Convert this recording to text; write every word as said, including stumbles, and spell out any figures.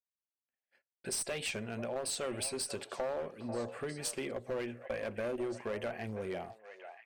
The station and all services that call were previously operated by Abellio Greater Anglia.